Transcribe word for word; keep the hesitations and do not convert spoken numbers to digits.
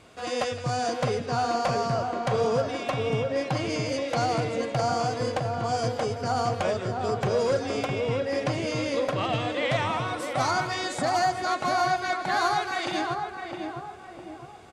Medina झोली मेरी ताजदार Medina पर तो झोली मेरी तुम्हारे आस्थान से ज़माना क्या नहीं